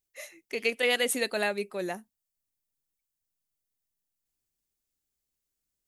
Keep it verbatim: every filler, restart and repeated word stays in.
Que, que estoy agradecido con la avícola.